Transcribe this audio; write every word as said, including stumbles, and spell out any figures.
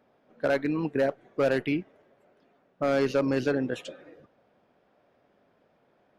Carrageenan grape variety uh, is a major industry.